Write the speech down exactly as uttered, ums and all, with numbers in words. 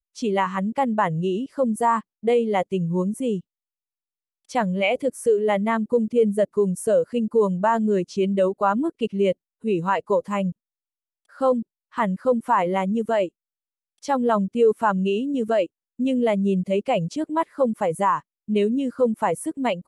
chỉ là hắn căn bản nghĩ không ra, đây là tình huống gì. Chẳng lẽ thực sự là Nam Cung Thiên Giật cùng Sở Khinh Cuồng ba người chiến đấu quá mức kịch liệt, hủy hoại cổ thành? Không, hẳn không phải là như vậy. Trong lòng Tiêu Phàm nghĩ như vậy, nhưng là nhìn thấy cảnh trước mắt không phải giả, nếu như không phải sức mạnh